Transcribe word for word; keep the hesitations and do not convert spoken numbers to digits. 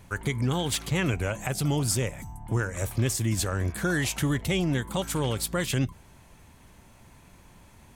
Acknowledge Canada as a mosaic, where ethnicities are encouraged to retain their cultural expression